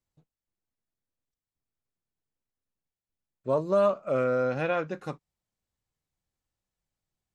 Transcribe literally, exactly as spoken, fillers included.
Valla e, herhalde